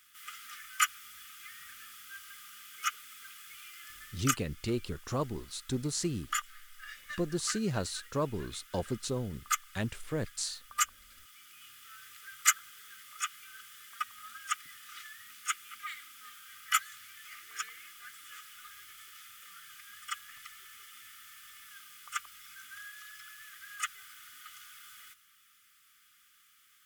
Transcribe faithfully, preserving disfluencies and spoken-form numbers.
You can take your troubles to the sea, but the sea has troubles of its own and frets.